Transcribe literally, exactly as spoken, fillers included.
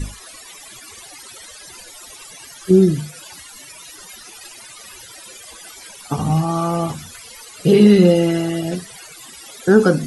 うん。ああ、へえ。なんか